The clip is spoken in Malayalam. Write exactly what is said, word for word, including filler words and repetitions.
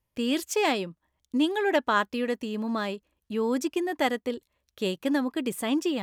തീർച്ചയായും! നിങ്ങളുടെ പാർട്ടിയുടെ തീമുമായി യോജിക്കുന്ന തരത്തിൽ കേക്ക് നമുക്ക് ഡിസൈൻ ചെയ്യാം.